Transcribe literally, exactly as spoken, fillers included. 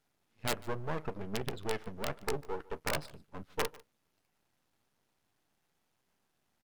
He had remarkably made his way from Rocky Old Port to Boston on foot.